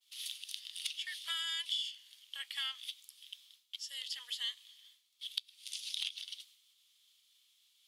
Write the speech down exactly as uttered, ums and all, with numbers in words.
shirt punch dot com. Save ten percent.